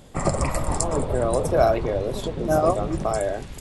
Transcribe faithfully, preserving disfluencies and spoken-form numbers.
Oh girl, let's get out of here. This ship is no. like on fire.